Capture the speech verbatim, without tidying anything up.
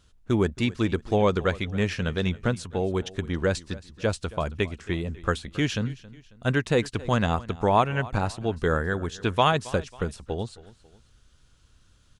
who would deeply deplore the recognition of any principle which could be wrested to justify bigotry and persecution, undertakes to point out the broad and impassable barrier which divides such principles